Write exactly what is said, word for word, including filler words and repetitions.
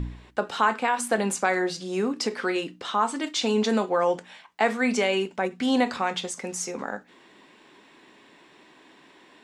the podcast that inspires you to create positive change in the world every day by being a conscious consumer.